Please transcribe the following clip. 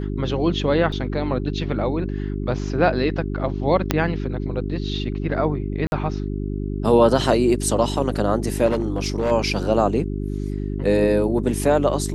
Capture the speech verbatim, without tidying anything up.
مشغول شويه عشان كده ما ردتش في الاول. بس لا، لقيتك افورت يعني في انك ما ردتش كتير قوي. ايه اللي حصل؟ هو ده حقيقي بصراحة، أنا كان عندي فعلا مشروع شغال عليه. آه، وبالفعل أصلا